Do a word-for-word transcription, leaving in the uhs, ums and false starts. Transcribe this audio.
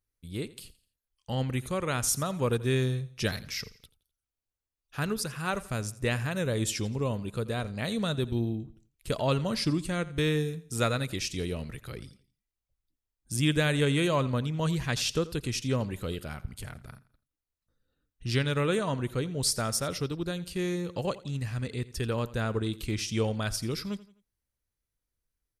یک، آمریکا رسما وارد جنگ شد. هنوز حرف از دهن رئیس جمهور آمریکا در نیومده بود که آلمان شروع کرد به زدن کشتی‌های آمریکایی. زیردریایی‌های آلمانی ماهی هشتاد تا کشتی آمریکایی غرق می‌کردن. ژنرالای آمریکایی مستعصر شده بودن که آقا این همه اطلاعات درباره کشتی‌ها و مسیراشون رو